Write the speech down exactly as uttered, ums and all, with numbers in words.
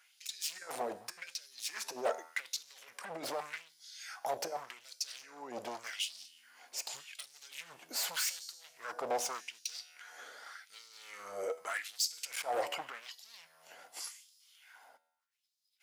Les I A vont être dématérialisées, c'est-à-dire qu'elles n'auront plus besoin de nous en termes de matériaux et d'énergie, ce qui, à mon avis, sous cinq ans, va commencer à être le cas. Euh, bah, ils vont se mettre à faire leur truc dans leur coin.